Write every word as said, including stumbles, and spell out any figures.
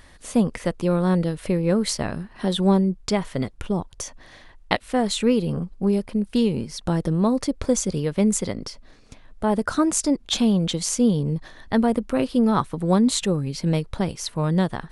think that the Orlando Furioso has one definite plot. At first reading, we are confused by the multiplicity of incident, by the constant change of scene, and by the breaking off of one story to make place for another.